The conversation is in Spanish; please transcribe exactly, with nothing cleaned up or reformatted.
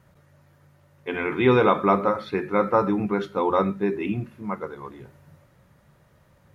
En el Río de la Plata se trata de un restaurante de ínfima categoría.